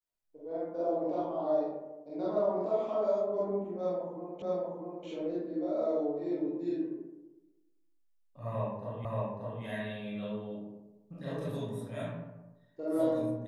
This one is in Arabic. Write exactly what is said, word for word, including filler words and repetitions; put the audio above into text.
تمام، ده لو متاح معايا. إنما لو متاح حاجة أكبر ممكن بقى مكرونة بشاميل بقى وإيه واديله. اه طب اه طب يعني لو لو انت بتطبخ تمام، تمام. فكر